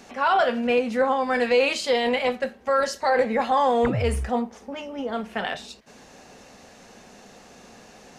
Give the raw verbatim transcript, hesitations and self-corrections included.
Call it a major home renovation if the first part of your home is completely unfinished.